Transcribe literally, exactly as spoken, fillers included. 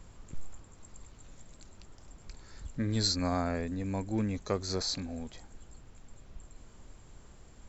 не знаю не могу никак заснуть